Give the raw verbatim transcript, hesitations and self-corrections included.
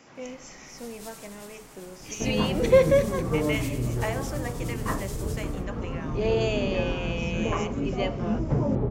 Yes, so Eva cannot wait to swim. And then I also like it there because there's also an indoor playground. Yes, yeah, so it's easier for